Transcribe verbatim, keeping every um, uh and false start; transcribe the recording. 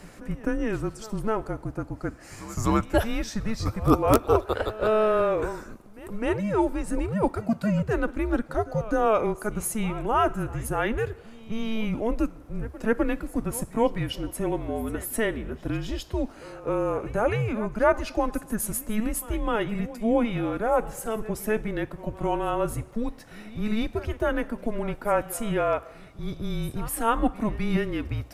Pitanje je zato što znam kako je tako kad diši, diši ti polako. Uh, meni je ovaj zanimljivo kako to ide, na primjer, kako da kada si mlad dizajner i onda treba nekako da se probiješ na celom, na sceni, na tržištu. Da li gradiš kontakte sa stilistima ili tvoj rad sam po sebi nekako pronalazi put ili ipak je ta neka komunikacija i, i, i samo probijanje bitno?